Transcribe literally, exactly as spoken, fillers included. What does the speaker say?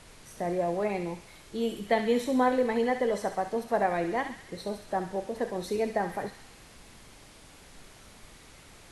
Estaría bueno. Y, y también sumarle, imagínate, los zapatos para bailar. Esos tampoco se consiguen tan fácil.